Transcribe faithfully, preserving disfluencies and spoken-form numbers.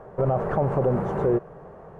enough confidence to